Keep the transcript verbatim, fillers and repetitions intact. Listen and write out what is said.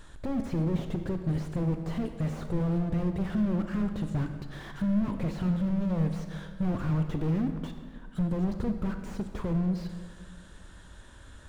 Bertie wished to goodness they would take their squalling baby home out of that and not get on her nerves, nor our to be out, and the little brats of twins